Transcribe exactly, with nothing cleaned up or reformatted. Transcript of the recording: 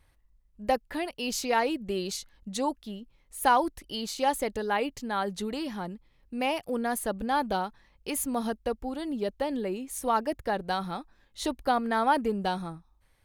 ਦੱਖਣ ਏਸ਼ਿਆਈ ਦੇਸ਼ ਜੋ ਕਿ ਸਾਊਥ ਏਸ਼ਿਆ ਸੈਟੇਲਾਈਟ ਨਾਲ ਜੁੜੇ ਹਨ, ਮੈਂ ਉਨ੍ਹਾਂ ਸਭਨਾਂ ਦਾ ਇਸ ਮਹੱਤਵਪੂਰਨ ਯਤਨ ਲਈ ਸਵਾਗਤ ਕਰਦਾ ਹਾਂ, ਸ਼ੁਭਕਾਮਨਾਵਾਂ ਦਿੰਦਾ ਹਾਂ।